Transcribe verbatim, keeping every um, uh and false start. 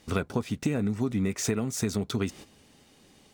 devrait profiter à nouveau d'une excellente saison touristique.